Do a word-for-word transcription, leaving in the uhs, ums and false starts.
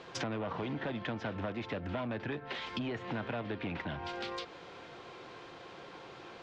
Stanęła choinka licząca dwadzieścia dwa metry i jest naprawdę piękna.